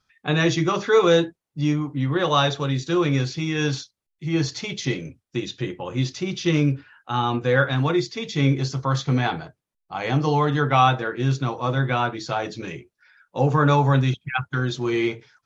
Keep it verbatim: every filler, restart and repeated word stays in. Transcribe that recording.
And as you go through it, you you realize what he's doing is he is he is teaching these people. He's teaching um, there, and what he's teaching is the first commandment. I am the Lord your God. There is no other God besides me. Over and over in these chapters, we